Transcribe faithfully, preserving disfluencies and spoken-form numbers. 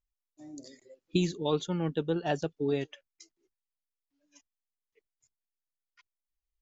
He is also notable as a poet.